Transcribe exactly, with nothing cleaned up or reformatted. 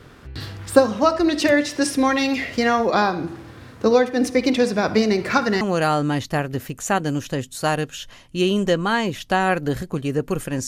So welcome to church this morning. You know, um, the Lord's been speaking to us about being in covenant. Oral mais tarde fixada nos textos árabes e ainda mais tarde recolhida por Francisco.